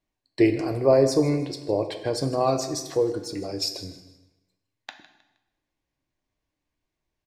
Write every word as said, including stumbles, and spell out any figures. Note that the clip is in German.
Den Anweisungen des Bordpersonals ist Folge zu leisten.